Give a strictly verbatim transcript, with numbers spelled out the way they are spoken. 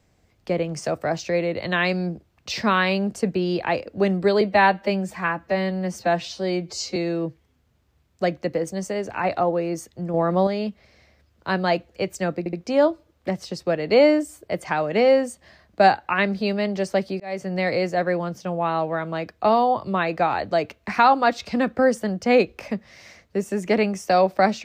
getting so frustrated. And I'm trying to be, I when really bad things happen, especially to like the businesses, I always normally, I'm like, it's no big, big deal. That's just what it is. It's how it is. But I'm human just like you guys. And there is every once in a while where I'm like, oh my God, like how much can a person take? This is getting so frustrating.